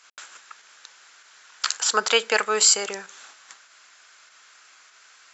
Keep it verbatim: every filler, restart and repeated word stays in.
смотреть первую серию